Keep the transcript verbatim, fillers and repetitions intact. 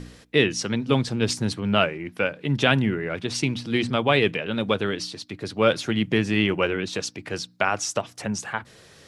is. I mean, long-term listeners will know that in January, I just seem to lose my way a bit. I don't know whether it's just because work's really busy or whether it's just because bad stuff tends to happen